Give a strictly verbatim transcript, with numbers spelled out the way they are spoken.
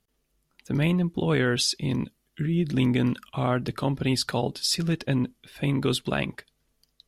The main employers in Riedlingen are the companies called Sillit and Feingos Blank.